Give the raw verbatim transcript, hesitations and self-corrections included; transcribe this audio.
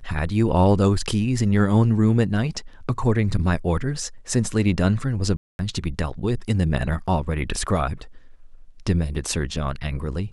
Had you all those keys in your own room at night, according to my orders, since Lady Dunfern was obliged to be dealt with in the manner already described?" demanded Sir John angrily.